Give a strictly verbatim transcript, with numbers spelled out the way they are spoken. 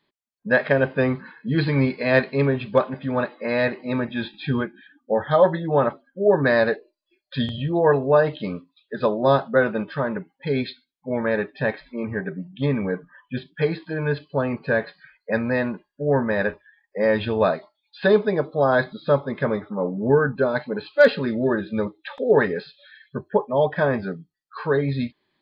that kind of thing, using the add image button if you want to add images to it, or however you want to format it to your liking, is a lot better than trying to paste formatted text in here to begin with. Just paste it in this plain text and then format it as you like. Same thing applies to something coming from a Word document. Especially Word is notorious for putting all kinds of crazy